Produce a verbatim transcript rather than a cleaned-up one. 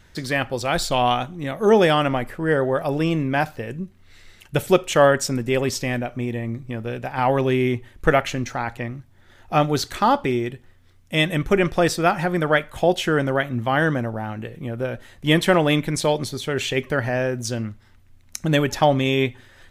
Examples I saw, you know, early on in my career were a lean method, the flip charts and the daily stand-up meeting, you know, the, the hourly production tracking, um, was copied and, and put in place without having the right culture and the right environment around it. You know, the, the internal lean consultants would sort of shake their heads and, and they would tell me,